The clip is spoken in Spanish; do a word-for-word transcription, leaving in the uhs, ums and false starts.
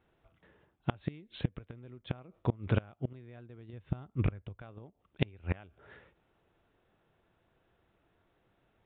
Así, se pretende luchar contra un ideal de belleza retocado e irreal.